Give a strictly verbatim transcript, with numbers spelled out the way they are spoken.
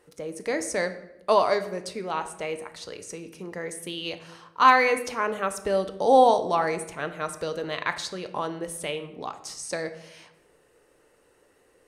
days ago. So, or over the two last days actually. So you can go see Aria's townhouse build or Laurie's townhouse build, and they're actually on the same lot. So